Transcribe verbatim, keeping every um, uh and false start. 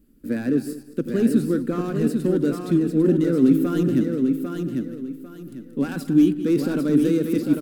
That is the places where God has told us to ordinarily find Him. Last week, based out of Isaiah fifty-four,